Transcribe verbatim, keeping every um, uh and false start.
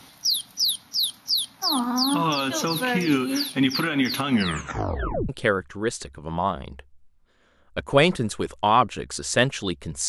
Aww, oh, it's so cute. And you put it on your tongue. Characteristic of a mind. Acquaintance with objects essentially consists